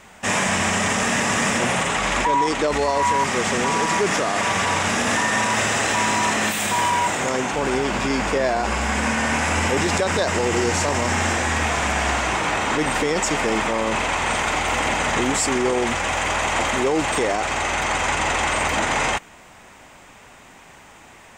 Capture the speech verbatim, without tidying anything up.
A neat double L transmission. It's a good truck. nine twenty-eight G cat. They just got that loaded this summer. Big fancy thing for them. They used to the old, the old cat.